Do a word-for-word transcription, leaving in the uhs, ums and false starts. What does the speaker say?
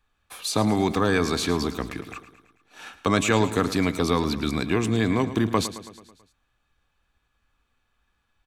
С самого утра я засел за компьютер. Поначалу картина казалась безнадежной, но при пост...